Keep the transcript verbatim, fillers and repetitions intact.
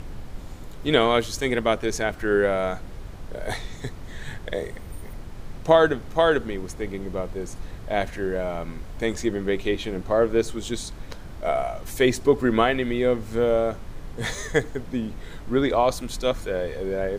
you know, I was just thinking about this after uh, part of part of me was thinking about this after um, Thanksgiving vacation, and part of this was just uh, Facebook reminding me of uh, the really awesome stuff that I, that I